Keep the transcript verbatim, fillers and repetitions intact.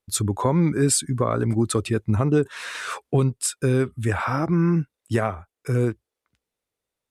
zu bekommen ist, überall im gut sortierten Handel. Und äh, wir haben, ja, äh,